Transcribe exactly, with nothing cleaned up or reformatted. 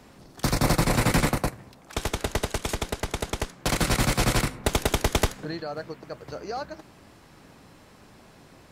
Read, ada kutu ka. Ya,